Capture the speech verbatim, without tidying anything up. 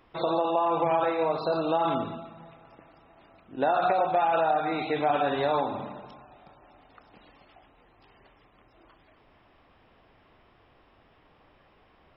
صلى الله عليه وسلم لا كرب على أبيك بعد اليوم.